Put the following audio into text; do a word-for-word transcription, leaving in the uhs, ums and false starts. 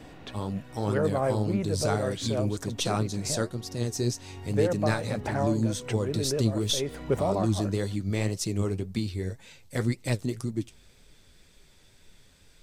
Um, on their own desire, even with the challenging circumstances, and they did not have to lose or distinguish uh, losing their humanity in order to be here. Every ethnic group